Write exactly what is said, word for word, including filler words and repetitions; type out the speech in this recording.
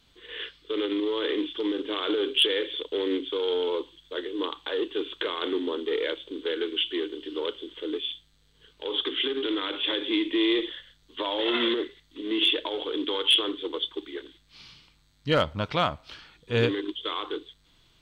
sondern nur instrumentale Jazz- und so, sage ich mal, alte Ska-Nummern der ersten Welle gespielt und die Leute sind völlig ausgeflippt und da hatte ich halt die Idee, warum nicht auch in Deutschland sowas probieren. Ja, na klar. Äh, sind wir gestartet.